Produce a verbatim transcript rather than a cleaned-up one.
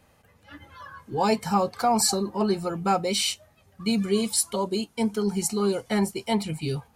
Whitehouse counsel Oliver Babish debriefs Toby until his lawyer ends the interview.